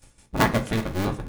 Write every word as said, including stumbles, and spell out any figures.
I can think of nothing.